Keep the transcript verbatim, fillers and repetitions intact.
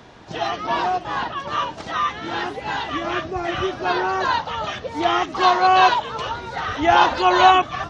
Ya corrupt! Ya corrupt! Ya corrupt!